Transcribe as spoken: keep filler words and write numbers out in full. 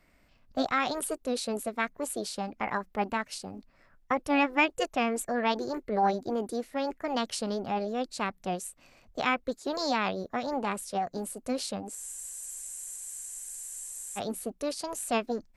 They are institutions of acquisition or of production, or to revert to terms already employed in a different connection in earlier chapters, they are pecuniary or industrial institutions. Are institutions serving